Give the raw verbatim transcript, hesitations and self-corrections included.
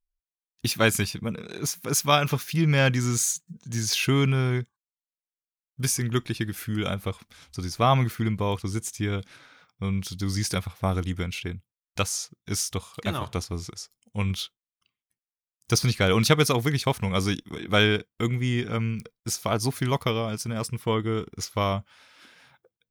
ich weiß nicht, man, es, es war einfach viel mehr dieses, dieses schöne, bisschen glückliche Gefühl einfach, so dieses warme Gefühl im Bauch, du sitzt hier und du siehst einfach wahre Liebe entstehen. Das ist doch genau. einfach das, was es ist. Und das finde ich geil. Und ich habe jetzt auch wirklich Hoffnung, also weil irgendwie, ähm, es war halt so viel lockerer als in der ersten Folge. Es war